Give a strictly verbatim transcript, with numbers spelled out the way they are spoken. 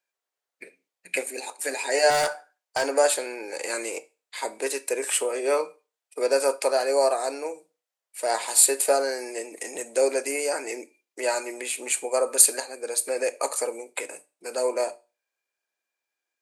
لكن في الح... في الحقيقة أنا بقى عشان يعني حبيت التاريخ شوية، فبدأت أطلع عليه وأقرأ عنه. فحسيت فعلا إن إن إن الدولة دي يعني يعني مش مش مجرد بس اللي احنا درسناه، ده أكتر من كده، ده دولة